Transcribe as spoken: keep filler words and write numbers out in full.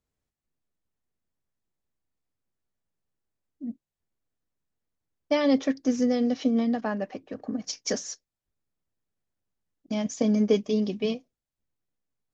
Yani Türk dizilerinde, filmlerinde ben de pek yokum açıkçası. Yani senin dediğin gibi